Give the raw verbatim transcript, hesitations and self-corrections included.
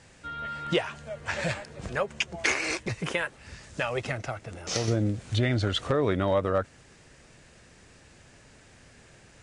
Yeah. Nope. Can't. No, we can't talk to them. Well, then, James, there's clearly no other